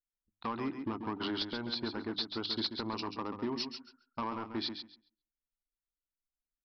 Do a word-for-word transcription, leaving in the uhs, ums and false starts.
Tori la coexistència d'aquests tres sistemes operatius a benefici.